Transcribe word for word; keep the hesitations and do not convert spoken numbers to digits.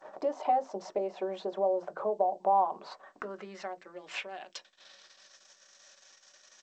This has some spacers as well as the cobalt bombs, though these aren't the real threat.